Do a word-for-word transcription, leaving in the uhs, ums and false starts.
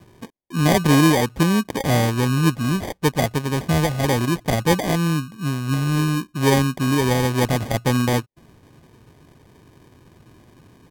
Not really. I think uh, when we reached the classification had already started and we weren't really aware of what had happened. But